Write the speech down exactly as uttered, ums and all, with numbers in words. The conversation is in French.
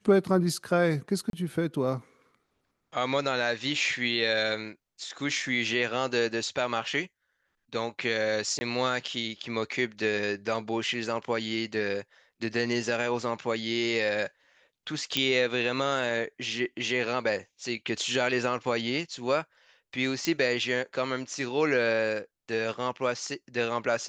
peux être indiscret, qu'est-ce que tu fais, toi? Ah, moi, dans la vie, je suis, euh, du coup, je suis gérant de, de supermarché. Donc, euh, c'est moi qui, qui m'occupe de, d'embaucher les employés, de, de donner les horaires aux employés, euh, tout ce qui est vraiment euh, gé- gérant, ben, c'est que tu gères les employés, tu vois. Puis aussi, ben, j'ai un- comme un petit rôle euh, de remplacer, de remplacer